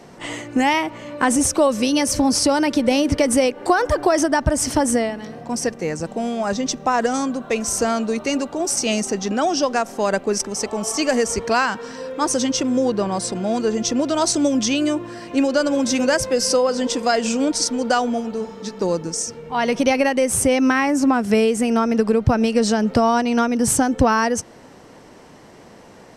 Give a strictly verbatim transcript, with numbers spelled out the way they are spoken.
né? As escovinhas funcionam aqui dentro, quer dizer, quanta coisa dá para se fazer, né? Com certeza, com a gente parando, pensando e tendo consciência de não jogar fora coisas que você consiga reciclar, nossa, a gente muda o nosso mundo, a gente muda o nosso mundinho, e mudando o mundinho das pessoas, a gente vai juntos mudar o mundo de todos. Olha, eu queria agradecer mais uma vez, em nome do Grupo Amigas de Antônio, em nome dos Santuários.